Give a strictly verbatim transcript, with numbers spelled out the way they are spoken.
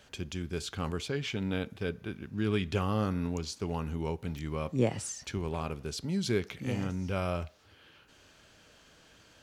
to do this conversation, that, that really Don was the one who opened you up yes. to a lot of this music. Yes. And uh,